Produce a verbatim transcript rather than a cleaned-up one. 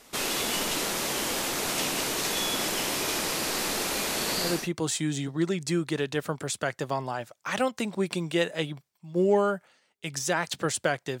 Other people's shoes, you really do get a different perspective on life. I don't think we can get a more exact perspective